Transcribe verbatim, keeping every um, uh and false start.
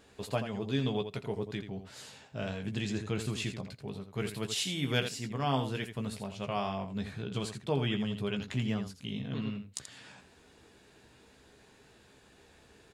останню годину от такого типу від різних користувачів, там, типу, користувачі, версії браузерів, понесла жара, в них JavaScript-овий моніторинг, клієнтський.